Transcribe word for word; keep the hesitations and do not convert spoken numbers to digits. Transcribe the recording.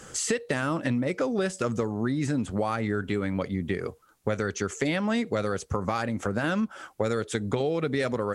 sit down and make a list of the reasons why you're doing what you do, whether it's your family, whether it's providing for them, whether it's a goal to be able to